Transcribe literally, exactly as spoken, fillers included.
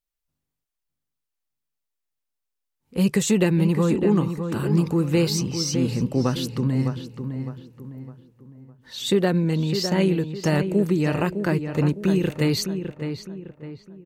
Eikö sydämeni voi unohtaa niin kuin vesi siihen kuvastuneen? Sydämeni säilyttää kuvia rakkaitteni piirteistä.